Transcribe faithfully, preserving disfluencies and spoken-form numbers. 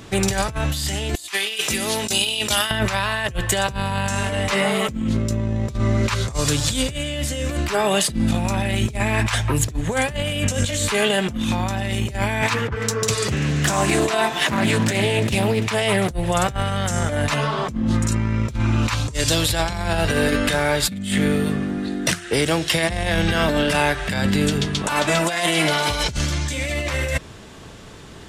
Growing up, same street, you, me, my ride or die. All the years it would grow us apart, yeah. Moved away, but you're still in my heart, yeah. Call you up, how you been? Can we play a rewind? Yeah, those other guys are true. They don't care, no, like I do. I've been waiting on